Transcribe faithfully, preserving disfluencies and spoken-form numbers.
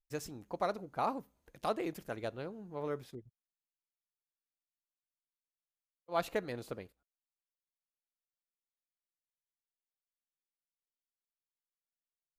Mas assim, comparado com o carro, tá dentro, tá ligado? Não é um valor absurdo. Eu acho que é menos também.